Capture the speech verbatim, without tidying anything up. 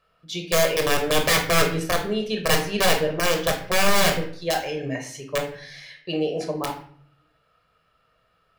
G che è enorme, dopo gli Stati Uniti, il Brasile, la Germania, il Giappone, la Turchia e il Messico. Quindi insomma